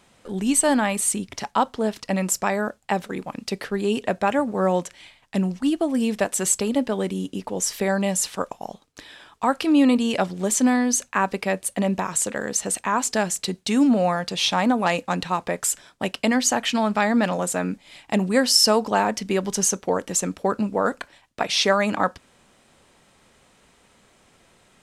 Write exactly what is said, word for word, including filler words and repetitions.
Lisa and I seek to uplift and inspire everyone to create a better world, and we believe that sustainability equals fairness for all. Our community of listeners, advocates, and ambassadors has asked us to do more to shine a light on topics like intersectional environmentalism, and we're so glad to be able to support this important work by sharing our